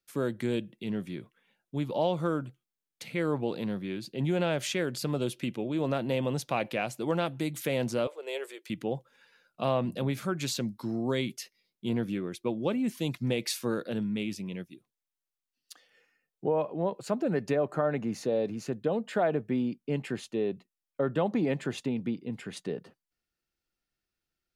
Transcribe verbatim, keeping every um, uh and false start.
for a good interview. We've all heard terrible interviews, and you and I have shared some of those people we will not name on this podcast that we're not big fans of when they interview people. Um, and we've heard just some great interviewers. But what do you think makes for an amazing interview? Well, well, something that Dale Carnegie said, he said, don't try to be interested, or don't be interesting, be interested.